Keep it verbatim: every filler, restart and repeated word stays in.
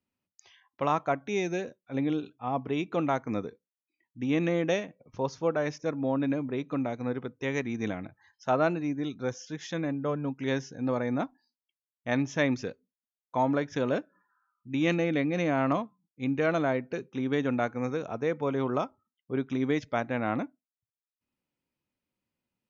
അപ്പോൾ ആ കട്ട് ചെയ്ത് അല്ലെങ്കിൽ ആ ബ്രേക്ക് ഉണ്ടാക്കുന്നത് ഡി എൻ എയുടെ ഫോസ്ഫോഡയസ്റ്റർ ബോണ്ടിന് ബ്രേക്ക് ഉണ്ടാക്കുന്ന ഒരു പ്രത്യേക രീതിയിലാണ്. സാധാരണ രീതിയിൽ റെസ്ട്രിക്ഷൻ എൻഡോന്യൂക്ലിയസ് എന്ന് പറയുന്ന എൻസൈംസ് കോംപ്ലക്സുകൾ ഡി എൻ എയിൽ എങ്ങനെയാണോ ഇൻറ്റേർണൽ ആയിട്ട് ക്ലീവേജ് ഉണ്ടാക്കുന്നത് അതേപോലെയുള്ള ഒരു ക്ലീവേജ് പാറ്റേൺ ആണ്